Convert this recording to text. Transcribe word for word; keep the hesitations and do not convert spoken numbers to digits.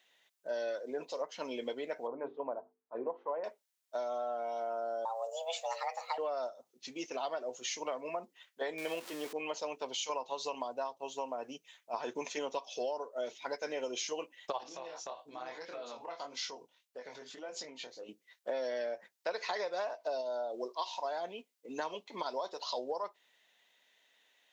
آه الانتراكشن اللي ما بينك وما بين الزملاء هيروح شويه. آه ودي مش من الحاجات الحلوه في بيئه العمل او في الشغل عموما، لان ممكن يكون مثلا وانت في الشغل هتهزر مع ده هتهزر مع دي، آه هيكون في نطاق حوار آه في حاجه تانية غير الشغل. صح صح صح معاك خبرك عن الشغل، لكن في الفريلانسنج مش هتلاقيه. آه ثالث حاجه بقى آه والاحرى يعني انها ممكن مع الوقت تحورك